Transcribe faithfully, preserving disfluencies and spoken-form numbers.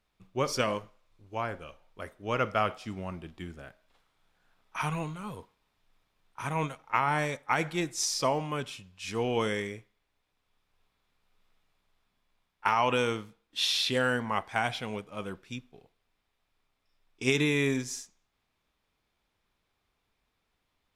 What? So why though? Like, what about you wanted to do that? I don't know. I don't know. I I get so much joy out of sharing my passion with other people. It is